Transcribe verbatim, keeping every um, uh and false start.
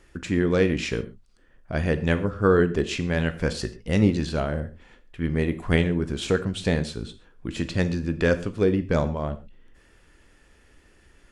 to your ladyship. I had never heard that she manifested any desire to be made acquainted with the circumstances which attended the death of Lady Belmont,